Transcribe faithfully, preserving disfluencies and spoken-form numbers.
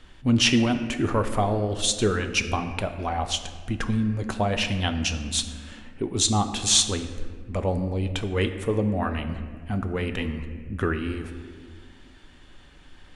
When she went to her foul steerage bunk at last, between the clashing engines, it was not to sleep, but only to wait for the morning, and waiting, grieve.